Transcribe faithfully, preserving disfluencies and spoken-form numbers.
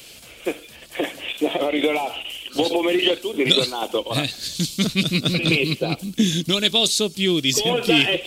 no, ritornato. Buon pomeriggio a tutti, ritornato. Ora. Non ne posso più di Cosa sentire. È